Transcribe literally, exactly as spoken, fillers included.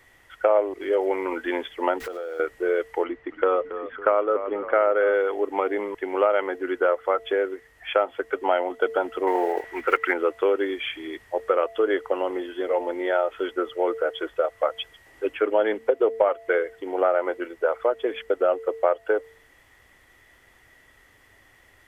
Fiscal e unul din instrumentele de politică fiscală prin care urmărim stimularea mediului de afaceri, șanse cât mai multe pentru întreprinzătorii și operatorii economici din România să-și dezvolte aceste afaceri. Deci urmărim pe de o parte stimularea mediului de afaceri și pe de altă parte